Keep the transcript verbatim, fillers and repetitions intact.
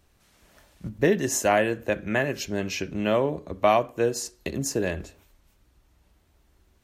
Bill decided that management should know about this incident.